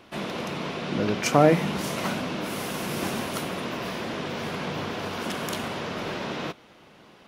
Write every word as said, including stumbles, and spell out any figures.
Let it try.